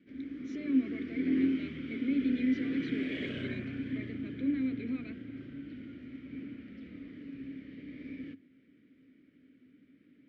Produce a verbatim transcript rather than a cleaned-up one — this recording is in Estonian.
See omakorda ei tähenda, et neid inimesi oleks juurde tekkinud, vaid et nad tunnevad üha vähem.